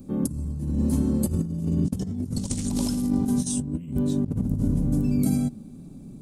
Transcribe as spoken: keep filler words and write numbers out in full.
Sweet.